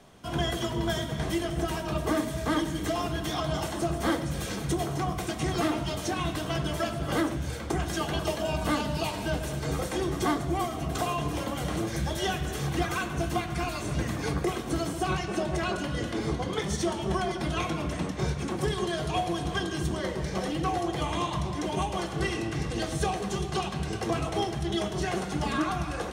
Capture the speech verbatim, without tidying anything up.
Your chest, you are